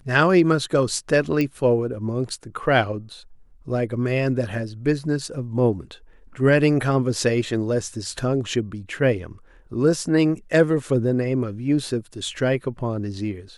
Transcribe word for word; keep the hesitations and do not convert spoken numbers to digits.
Now he must go steadily forward amongst the crowds, like a man that has business of moment, dreading conversation lest his tongue should betray him, listening ever for the name of Yusuf to strike upon his ears.